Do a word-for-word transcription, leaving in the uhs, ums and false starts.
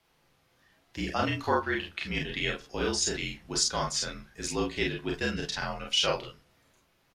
The unincorporated community of Oil City, Wisconsin is located within the town of Sheldon.